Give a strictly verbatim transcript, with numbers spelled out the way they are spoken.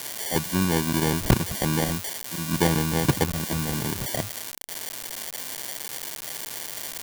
adrenalin andan vidanlarına falan anlamları